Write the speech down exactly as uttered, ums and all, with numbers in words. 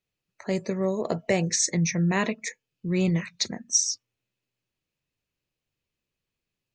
played the role of Banks in dramatic reenactments.